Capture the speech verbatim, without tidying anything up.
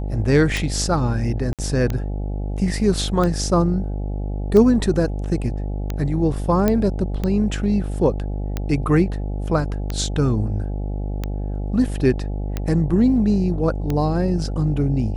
And there she sighed and said, "Theseus, my son, go into that thicket, and you will find at the plane tree foot a great flat stone. Lift it, and bring me what lies underneath."